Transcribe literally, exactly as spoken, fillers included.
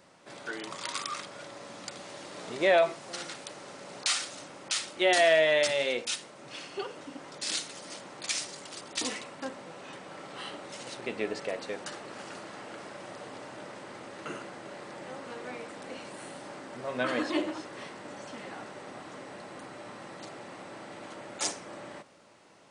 Here you go. Yay! Guess we could do this guy too. No memory space. No memory space.